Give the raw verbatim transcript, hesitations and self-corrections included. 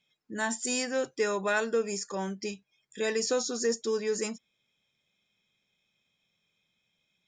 Nacido Teobaldo Visconti, realizó sus estudios en